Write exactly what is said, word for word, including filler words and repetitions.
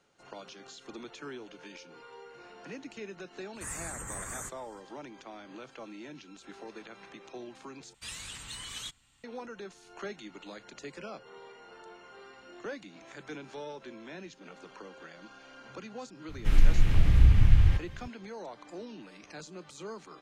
projects for the material division and indicated that they only had about a half hour of running time left on the engines before they'd have to be pulled for inspection. They wondered if Craigie would like to take it up. Craigie had been involved in management of the program, but he wasn't really a tester, and he'd come to Muroc only as an observer.